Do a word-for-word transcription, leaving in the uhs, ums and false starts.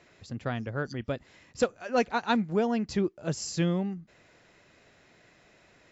person trying to hurt me. But so, like, I, I'm willing to assume